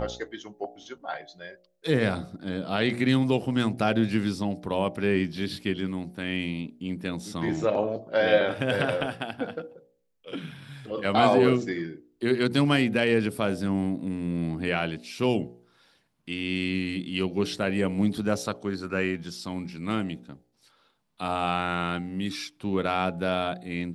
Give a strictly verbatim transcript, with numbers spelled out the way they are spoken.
acho que é pedir um pouco demais, né? É, é, aí cria um documentário de visão própria e diz que ele não tem intenção. Visão, é. é. Total, é mas eu, assim. eu, eu tenho uma ideia de fazer um, um reality show e, e eu gostaria muito dessa coisa da edição dinâmica, a misturada entre